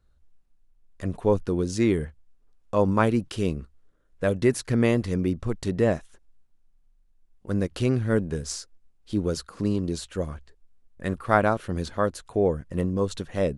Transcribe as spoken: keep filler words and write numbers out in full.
And quoth the Wazir, O mighty king, thou didst command him be put to death. When the king heard this, he was clean distraught, and cried out from his heart's core and in most of heads,